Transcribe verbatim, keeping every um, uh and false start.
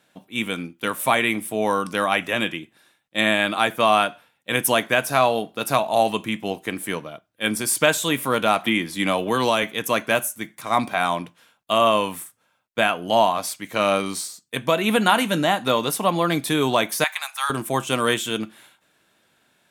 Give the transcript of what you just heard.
even. They're fighting for their identity. And I thought, and it's like, that's how, that's how all the people can feel that. And especially for adoptees, you know, we're like, it's like, that's the compound of that loss because, it, but even, not even that though, that's what I'm learning too, like second and third and fourth generation,